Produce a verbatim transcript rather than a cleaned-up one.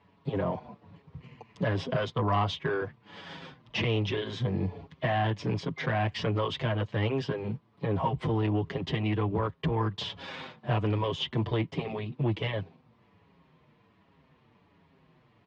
you know, as as the roster changes and adds and subtracts and those kind of things, and and hopefully we'll continue to work towards having the most complete team we we can.